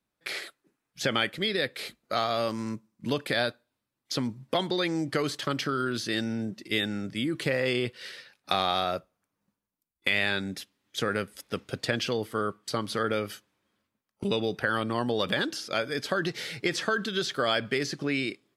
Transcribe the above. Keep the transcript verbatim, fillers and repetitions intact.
semi-comedic um, look at some bumbling ghost hunters in in the U K, uh, and sort of the potential for some sort of global paranormal event. Uh, it's hard to it's hard to describe. Basically,